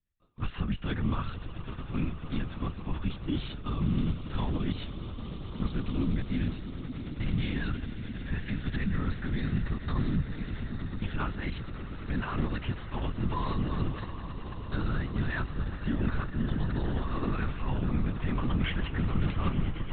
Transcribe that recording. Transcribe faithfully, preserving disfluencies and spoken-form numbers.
Was habe ich da gemacht? Und jetzt wird es auch richtig ähm, traurig. Was mit Drogen gedealt? Nee, nee, das wäre viel zu dangerous gewesen. Ähm, ich las echt, wenn andere Kids draußen waren und äh, ihre erste Beziehung hatten oder so, äh, Erfahrungen mit dem anderen Geschlecht gesammelt haben.